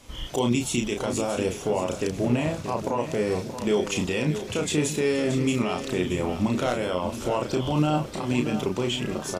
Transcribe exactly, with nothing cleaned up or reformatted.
condiții de cazare foarte bune, aproape de Occident, ceea ce este minunat, cred eu. Mâncarea foarte bună, am ei pentru băi și relaxare.